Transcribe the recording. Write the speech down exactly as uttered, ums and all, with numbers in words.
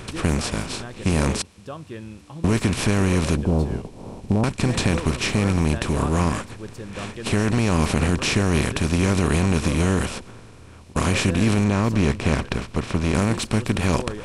Princess, he answered. Wicked fairy of the desert, not content with chaining me to a rock, carried me off in her chariot to the other end of the earth, where I should even now be a captive but for the unexpected help